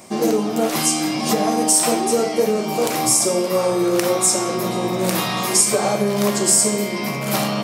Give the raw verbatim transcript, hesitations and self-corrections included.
Little notes, can't expect a bit of votes. Don't know your old time looking in, describing what you're seeing.